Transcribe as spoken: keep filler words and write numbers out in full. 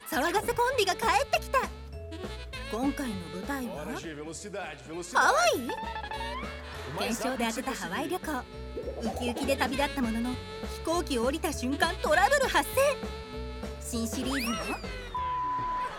騒がせコンビが帰ってきた。今回の舞台はハワイ。検証で当てたハワイ旅行。ウキウキで旅立ったものの、飛行機を降りた瞬間トラブル発生。新シリーズの